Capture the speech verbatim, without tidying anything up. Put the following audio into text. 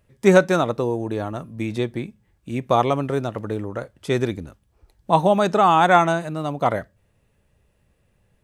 വ്യക്തിഹത്യ നടത്തുക കൂടിയാണ് ബി ജെ പി ഈ പാർലമെൻ്ററി നടപടിയിലൂടെ ചെയ്തിരിക്കുന്നത്. മഹുവ മൈത്ര ആരാണ് എന്ന് നമുക്കറിയാം.